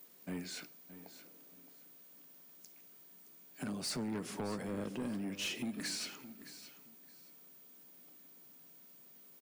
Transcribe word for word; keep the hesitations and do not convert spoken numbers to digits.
and also your forehead and your cheeks.